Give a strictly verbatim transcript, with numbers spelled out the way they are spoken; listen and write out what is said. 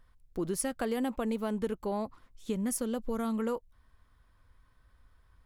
புதுசா கல்யாணம் பண்ணி வந்திருக்கோம், என்ன சொல்லப் போறாங்களோ.